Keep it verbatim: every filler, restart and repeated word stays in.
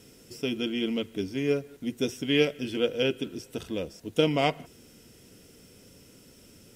الصيدلية المركزية لتسريع إجراءات الاستخلاص، وتم عقد